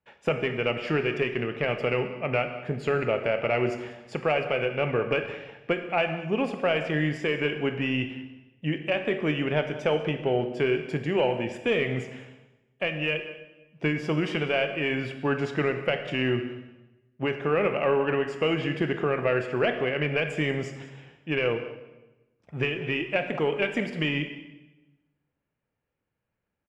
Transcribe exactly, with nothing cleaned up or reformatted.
something that I'm sure they take into account, so I don't, I'm not concerned about that, but I was surprised by that number. But but I'm a little surprised to hear you say that it would be, you ethically you would have to tell people to, to do all these things, and yet the solution to that is we're just going to infect you with coronavirus, or we're going to expose you to the coronavirus directly. I mean, that seems, you know, the the ethical, that seems to me